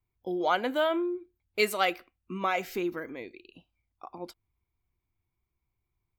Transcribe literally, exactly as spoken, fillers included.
One of them is, like, my favorite movie. I'll t-